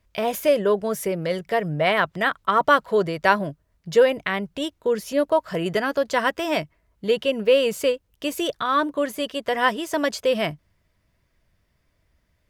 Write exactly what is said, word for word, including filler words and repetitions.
ऐसे लोगों से मिलकर मैं अपना आपा खो देता हूँ जो इन एंटीक कुर्सियों को खरीदना तो चाहते हैं लेकिन वे इसे किसी आम कुर्सी की तरह ही समझते हैं।